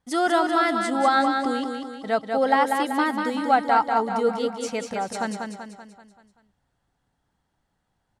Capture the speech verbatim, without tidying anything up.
मिजोरममा जुआङतुई र कोलासिबमा दुईवटा औद्योगिक क्षेत्र छन्।